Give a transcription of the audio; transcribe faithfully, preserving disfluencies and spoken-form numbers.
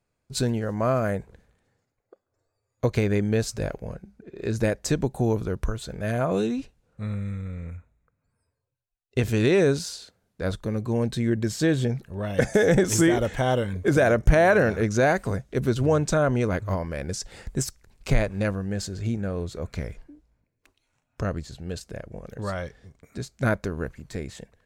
what's in your mind, okay, they missed that one. Is that typical of their personality? Mm. If it is, that's going to go into your decision. Right. Is that a pattern? Is that a pattern? Yeah. Exactly. If it's one time, you're like, oh man, this this cat never misses. He knows, okay, probably just missed that one. It's right. Just not their reputation.